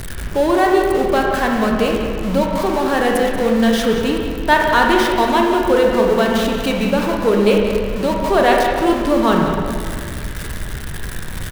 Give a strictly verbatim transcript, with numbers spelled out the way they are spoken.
পৌরাণিক উপাখ্যান মতে দক্ষ মহারাজের কন্যা সতী তার আদেশ অমান্য করে ভগবান শিবকে বিবাহ করলে দক্ষরাজ ক্রুদ্ধ হন।